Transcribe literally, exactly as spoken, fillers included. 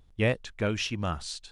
Yet go she must.